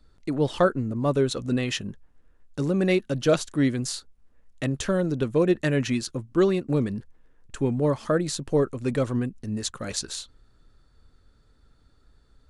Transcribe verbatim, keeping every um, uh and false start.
It will hearten the mothers of the nation, eliminate a just grievance, and turn the devoted energies of brilliant women to a more hearty support of the government in this crisis.